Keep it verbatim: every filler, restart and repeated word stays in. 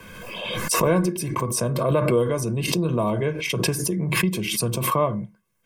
Zweiundsiebzig Prozent aller Bürger sind nicht in der Lage, Statistiken kritisch zu hinterfragen.